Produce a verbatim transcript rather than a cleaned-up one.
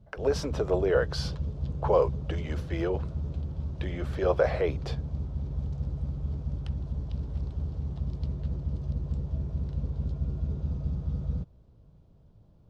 Listen to the lyrics. Quote, do you feel? Do you feel the hate?